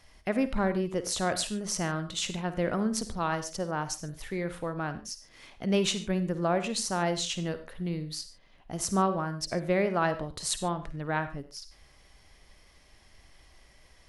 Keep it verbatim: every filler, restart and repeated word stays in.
Every party that starts from the Sound should have their own supplies to last them three or four months, and they should bring the larger sized Chinook canoes, as small ones are very liable to swamp in the rapids.